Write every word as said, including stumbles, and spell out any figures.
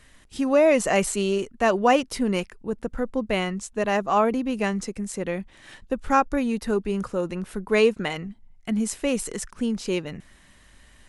He wears, I see, that white tunic with the purple bands that I have already begun to consider the proper utopian clothing for grave men, and his face is clean-shaven.